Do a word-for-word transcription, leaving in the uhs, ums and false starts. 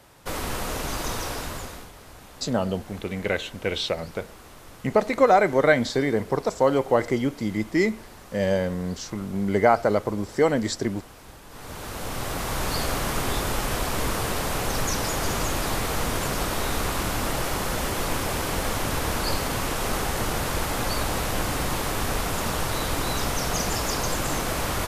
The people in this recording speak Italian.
Immaginando un punto d'ingresso interessante. In particolare vorrei inserire in portafoglio qualche utility ehm, sul, legata alla produzione e distribuzione.